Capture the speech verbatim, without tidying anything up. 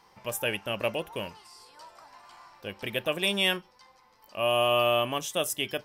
поставить на обработку. Так, приготовление. Манштатские